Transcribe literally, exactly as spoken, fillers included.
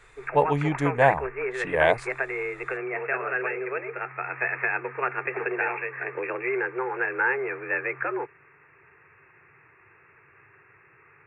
What will you do now? She asked.